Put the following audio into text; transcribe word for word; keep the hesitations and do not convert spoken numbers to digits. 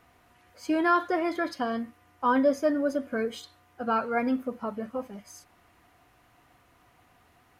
Soon after his return, Anderson was approached about running for public office.